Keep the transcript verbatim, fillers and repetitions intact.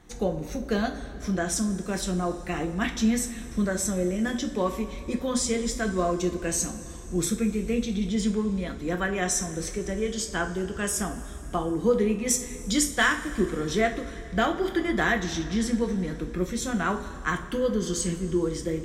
como FUCAM, Fundação Educacional Caio Martins, Fundação Helena Antipoff e Conselho Estadual de Educação. O Superintendente de Desenvolvimento e Avaliação da Secretaria de Estado da Educação, Paulo Rodrigues, destaca que o projeto dá oportunidades de desenvolvimento profissional a todos os servidores da educação.